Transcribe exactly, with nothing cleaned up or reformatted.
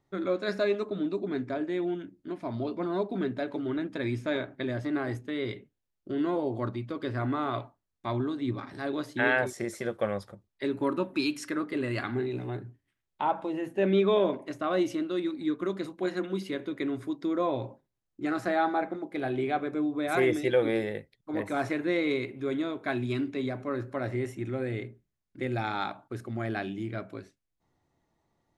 La otra está viendo como un documental de un, uno famoso, bueno, no documental, como una entrevista que le hacen a este, uno gordito que se llama Paulo Dybala, algo así, Ah, el, sí, sí lo conozco. el gordo Pix, creo que le llaman y la madre. Ah, pues este amigo estaba diciendo, yo, yo creo que eso puede ser muy cierto, que en un futuro ya no se va a llamar como que la Liga B B V A, y Sí, me sí lo dijo que vi. como que va a Es, ser de dueño caliente, ya por, por así decirlo, de, de la, pues como de la liga, pues.